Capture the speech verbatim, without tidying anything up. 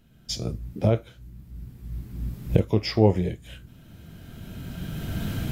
tak? Jako człowiek.